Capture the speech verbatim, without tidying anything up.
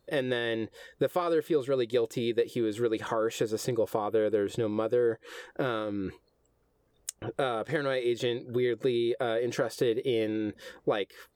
And then the father feels really guilty that he was really harsh as a single father. There's no mother. Um, uh, paranoia agent weirdly uh, interested in like